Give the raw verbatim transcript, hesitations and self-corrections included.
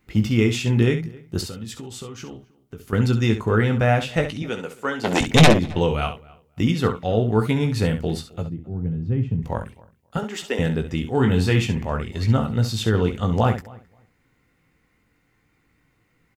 P T A Shindig, the Sunday School Social, the Friends of the Aquarium Bash, heck, even the Friends of the Indies Blowout. These are all working examples of the organization party. Understand that the organization party is not necessarily unlike